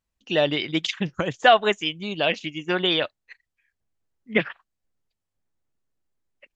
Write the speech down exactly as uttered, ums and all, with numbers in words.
Là, les, les... Ça, en vrai, c'est nul, hein, je suis désolé, hein.